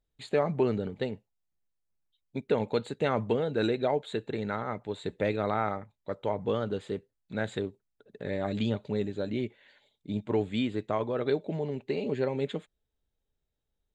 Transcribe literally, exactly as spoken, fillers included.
Você tem uma banda, não tem? Então, quando você tem uma banda, é legal pra você treinar, pô, você pega lá com a tua banda, você, né, você é, alinha com eles ali, e improvisa e tal. Agora, eu como não tenho, geralmente eu